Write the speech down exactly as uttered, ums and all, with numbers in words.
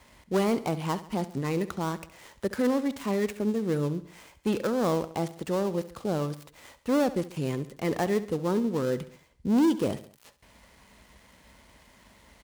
When, at half past nine o'clock, the colonel retired from the room, the Earl, as the door was closed, threw up his hands and uttered the one word, "Negus!"